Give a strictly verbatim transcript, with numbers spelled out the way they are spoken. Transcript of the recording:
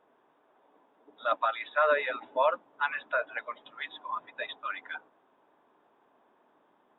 La palissada i el fort han estat reconstruïts com a fita històrica.